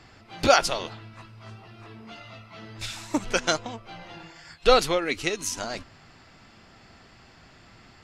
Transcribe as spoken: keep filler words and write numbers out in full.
Battle! What the hell? Don't worry, kids. I